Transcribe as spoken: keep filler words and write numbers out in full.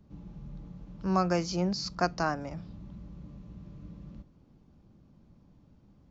магазин с котами